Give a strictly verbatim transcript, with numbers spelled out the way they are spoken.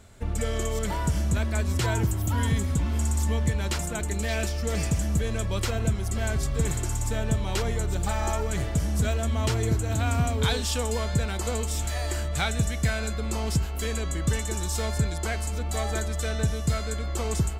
Like I just got it for free. Smoking out just like an ashtray. Been up, tell them it's match day. Tell them my way of the highway. Tell them my way of the highway. I just show up, then I ghost. I just be counting the most. Finna be bringing the sauce in his back to the cause. I just tell her to go to the coast.